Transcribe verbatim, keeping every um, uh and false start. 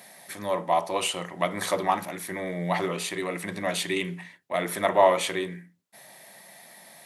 ألفين وأربعتاشر، وبعدين خدوا معانا في ألفين وواحد وعشرين و2022 و2024.